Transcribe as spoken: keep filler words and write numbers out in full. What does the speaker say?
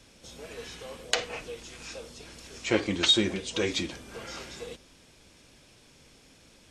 Checking to see if it's dated.